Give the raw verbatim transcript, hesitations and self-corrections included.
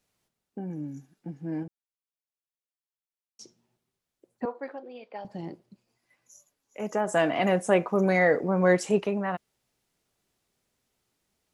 Mm, mhm. So frequently it doesn't. It doesn't, and it's like when we're when we're taking that